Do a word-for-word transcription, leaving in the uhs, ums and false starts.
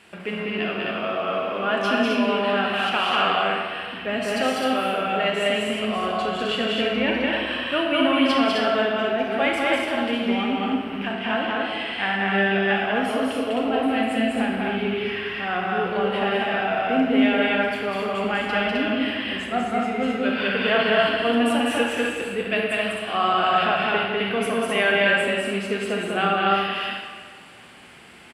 I've been you know, watching you have shower best of uh, blessings on social media. Though we know each other, but like twice I coming on can't help. And uh, also to all my friends and family uh, who all have uh, been there throughout my journey. It's not visible, but they are all my successes depends uh, have been because of their blessings, which is now.